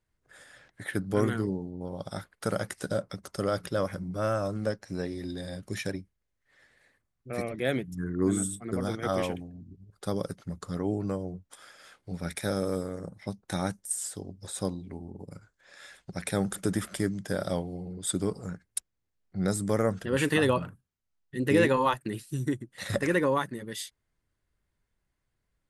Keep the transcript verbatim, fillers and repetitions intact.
فكرة انا برضو أكتر أكتر أكتر أكلة بحبها عندك زي الكشري. اه فكرة جامد. إن انا الرز انا برضو بحب بقى الكشري. وطبقة مكرونة و... وبعد كده حط عدس وبصل و... وبعد كده ممكن تضيف كبدة أو صدوق. الناس بره يا باشا متبقاش انت كده جو... فاهمة انت كده إيه. جوعتني. انت كده جوعتني يا باشا.